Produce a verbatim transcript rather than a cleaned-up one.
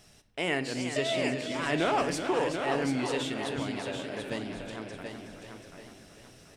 And a musician, and, I know, it's cool. And a musician is playing at a venue.